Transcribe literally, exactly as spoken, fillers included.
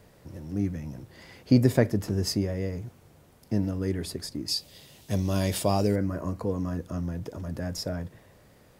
and leaving. And he defected to the C I A in the later sixties. And my father and my uncle on my, on my, on my dad's side,